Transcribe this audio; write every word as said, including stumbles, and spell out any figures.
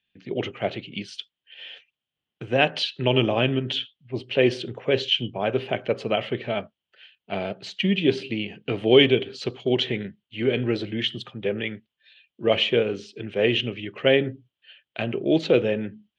the autocratic East. That non-alignment was placed in question by the fact that South Africa uh, studiously avoided supporting U N resolutions condemning Russia's invasion of Ukraine, and also then